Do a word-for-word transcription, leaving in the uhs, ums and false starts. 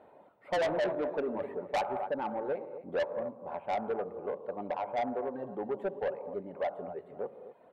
সবার যোগ করে মশহুর পাকিস্তান আমলে যখন ভাষা আন্দোলন হলো তখন ভাষা আন্দোলনের দু বছর পরে যে নির্বাচন হয়েছিল